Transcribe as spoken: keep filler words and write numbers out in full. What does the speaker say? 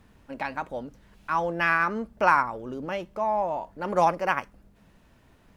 เหมือนกันครับผมเอาน้ำเปล่าหรือไม่ก็น้ำร้อนก็ได้